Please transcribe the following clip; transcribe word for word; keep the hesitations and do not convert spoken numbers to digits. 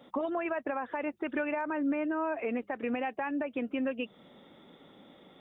cómo iba a trabajar este programa, al menos en esta primera tanda, que entiendo que